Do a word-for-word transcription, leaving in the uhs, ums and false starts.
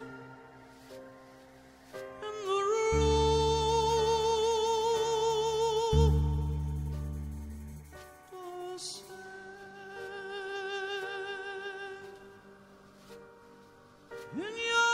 In your